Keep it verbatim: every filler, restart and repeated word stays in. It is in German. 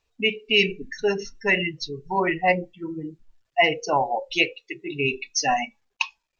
Mit dem Begriff können sowohl Handlungen als auch Objekte belegt sein.